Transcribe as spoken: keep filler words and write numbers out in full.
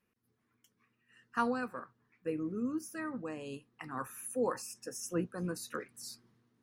However, they lose their way and are forced to sleep in the streets.